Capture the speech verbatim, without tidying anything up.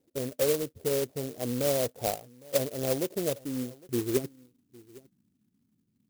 in early Puritan America, and, and are looking at these, these